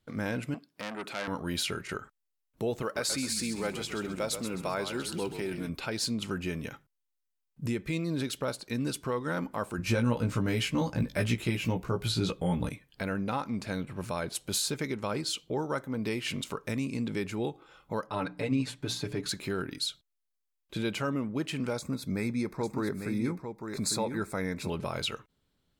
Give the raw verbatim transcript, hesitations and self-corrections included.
management, and retirement researcher. Both are S E C-registered investment advisors located in Tysons, Virginia. The opinions expressed in this program are for general informational and educational purposes only and are not intended to provide specific advice or recommendations for any individual or on any specific securities. To determine which investments may be appropriate for you, consult your financial advisor.